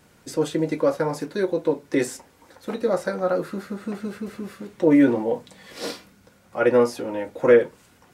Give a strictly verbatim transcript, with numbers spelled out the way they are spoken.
そうしてみてくださいませということです。それではさよなら、うふふふふふふふというのも、あれなんですよね、これ、